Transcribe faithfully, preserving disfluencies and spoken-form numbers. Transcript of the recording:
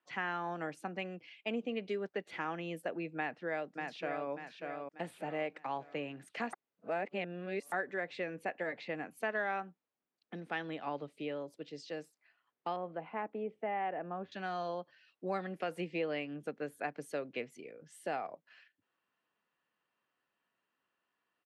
town or something, anything to do with the townies that we've met throughout the show, show, aesthetic, show, all things, custom, art direction, set direction, et cetera. And finally, all the feels, which is just all of the happy, sad, emotional, warm and fuzzy feelings that this episode gives you. So